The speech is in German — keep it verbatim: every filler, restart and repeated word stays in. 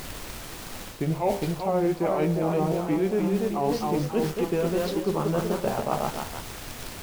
Den Hauptteil der Einwohner bilden aus dem Riftgebirge zugewanderte Berber.